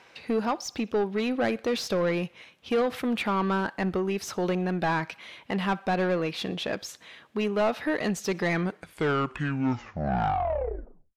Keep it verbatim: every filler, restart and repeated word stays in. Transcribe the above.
who helps people rewrite their story, heal from trauma and beliefs holding them back, and have better relationships. We love her Instagram, Therapy with Her.